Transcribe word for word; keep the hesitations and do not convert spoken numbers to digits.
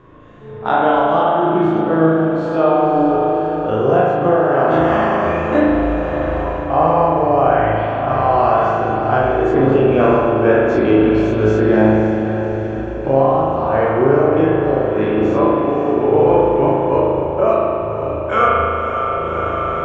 I got a lot of movies to burn, so let's burn them. Oh boy. Oh, it's going to take me a little bit to get used to this again. But I will get holding, so